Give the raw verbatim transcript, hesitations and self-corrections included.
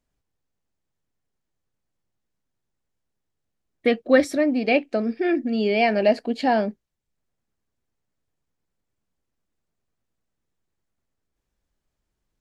Secuestro en directo. Ujú, ni idea, no la he escuchado.